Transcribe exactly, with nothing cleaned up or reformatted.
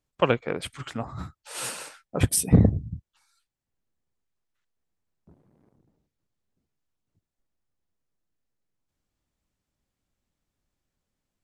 Paraquedas, porque não? Acho que sim.